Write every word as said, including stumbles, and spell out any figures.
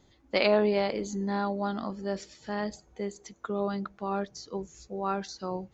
The area is now one of the fastest growing parts of Warsaw.